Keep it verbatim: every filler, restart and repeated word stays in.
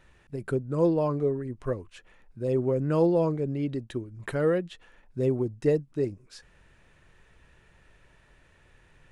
They could no longer reproach. They were no longer needed to encourage. They were dead things.